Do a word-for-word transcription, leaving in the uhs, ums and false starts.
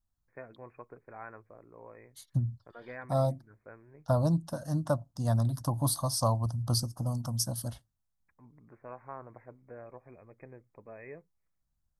فيها اجمل شاطئ في العالم، فاللي هو ايه، انا جاي اعمل آه ميزة، فاهمني. طب انت انت بت- يعني ليك طقوس خاصة او بتتبسط كده وانت مسافر؟ بصراحة انا بحب اروح الاماكن الطبيعية،